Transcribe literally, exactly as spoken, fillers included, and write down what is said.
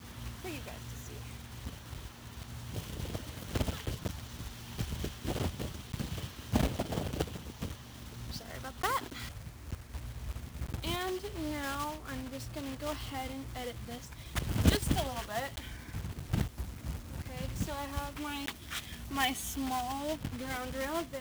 for you guys to see. Sorry about that. And now I'm just going to go ahead and edit this just a little bit. Okay, so I have my my small ground rail